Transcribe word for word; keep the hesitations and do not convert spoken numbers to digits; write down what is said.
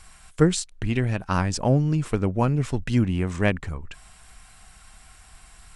First, Peter had eyes only for the wonderful beauty of Redcoat.